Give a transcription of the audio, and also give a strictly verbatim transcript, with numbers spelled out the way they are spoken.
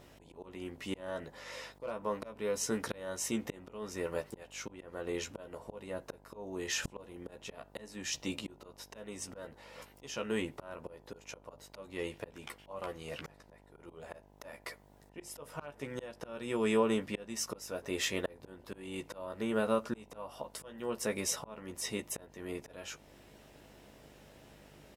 olimpián. Korábban Gabriel Szönkrajan szintén bronzérmet nyert súlyemelésben, Henrietta Kau és Florin Merja ezüstig jutott teniszben, és a női párbajtőrcsapat tagjai pedig aranyérmeknek örülhettek. Christoph Harting nyerte a riói olimpia diszkoszvetésének döntőjét. A német atléta hatvannyolc egész harminchét centiméteres